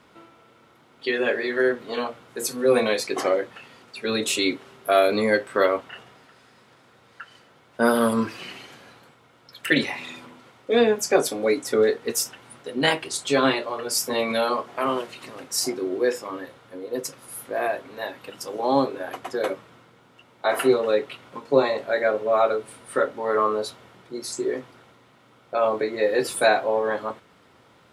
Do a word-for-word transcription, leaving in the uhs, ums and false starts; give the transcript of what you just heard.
Hear that reverb? You know, it's a really nice guitar. It's really cheap. Uh, New York Pro. Um, it's pretty. Yeah, it's got some weight to it. It's the neck is giant on this thing, though. I don't know if you can like see the width on it. I mean, it's a fat neck. It's a long neck too. I feel like I'm playing. I got a lot of fretboard on this piece here. Um, but yeah, it's fat all around.